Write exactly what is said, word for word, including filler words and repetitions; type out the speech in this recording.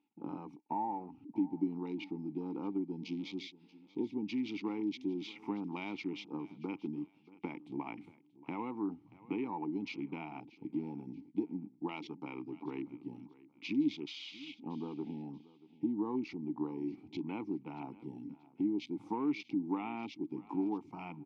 of all people being raised from the dead other than Jesus is when Jesus raised his friend Lazarus of Bethany back to life. However, they all eventually died again and didn't rise up out of their grave again. Jesus, on the other hand, he rose from the grave to never die again. He was the first to rise with a glorified